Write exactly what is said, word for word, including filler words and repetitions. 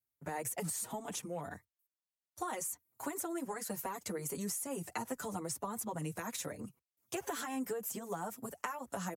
bags, and so much more. Plus, Quince only works with factories that use safe, ethical, and responsible manufacturing. Get the high-end goods you'll love without the high